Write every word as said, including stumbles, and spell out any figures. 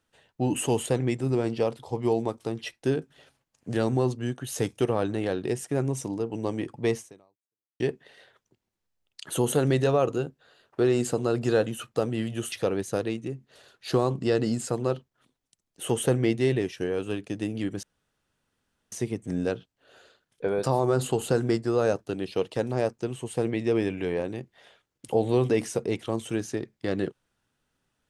Bu sosyal medyada bence artık hobi olmaktan çıktı. İnanılmaz büyük bir sektör haline geldi. Eskiden nasıldı? Bundan bir beş sene önce sosyal medya vardı. Böyle insanlar girer YouTube'dan bir videosu çıkar vesaireydi. Şu an yani insanlar sosyal medya ile yaşıyor ya. Özellikle dediğim gibi meslek edindiler. Evet. Tamamen sosyal medyada hayatlarını yaşıyor. Kendi hayatlarını sosyal medya belirliyor yani. Onların da eksa- ekran süresi yani